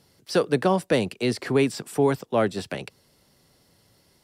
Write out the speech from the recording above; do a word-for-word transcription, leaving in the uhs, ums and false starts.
So the Gulf Bank is Kuwait's fourth largest bank.